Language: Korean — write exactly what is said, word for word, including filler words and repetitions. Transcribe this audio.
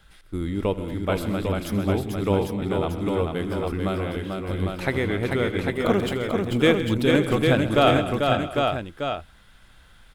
그 유럽 말씀하신 중국, 유럽이나 남유럽의 그 불만을 타개를 해줘야 돼. 그렇죠. 근데 문제는 그렇게 하니까